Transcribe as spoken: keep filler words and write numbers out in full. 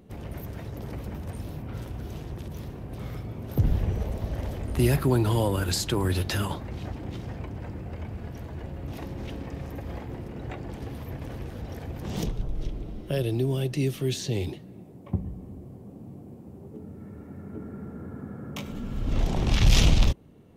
The Echoing Hall had a story to tell. I had a new idea for a scene.